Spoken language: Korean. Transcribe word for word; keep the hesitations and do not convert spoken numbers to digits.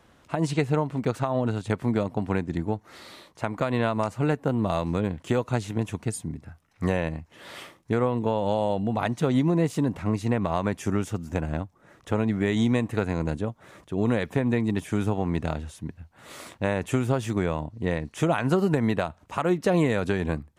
한식의 새로운 품격 상황원에서 제품 교환권 보내드리고 잠깐이나마 설렜던 마음을 기억하시면 좋겠습니다. 네. 이런 거, 어, 뭐 많죠. 이문혜 씨는 당신의 마음에 줄을 서도 되나요? 저는 왜 이 멘트가 생각나죠? 저 오늘 에프엠 댕진에 줄 서봅니다 하셨습니다. 예, 줄 서시고요. 예, 줄 안 서도 됩니다. 바로 입장이에요, 저희는.